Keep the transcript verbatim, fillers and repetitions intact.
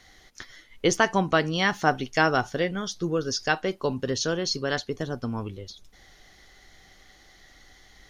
Esta compañía fabricaba frenos, tubos de escape, compresores y varias piezas de automóviles.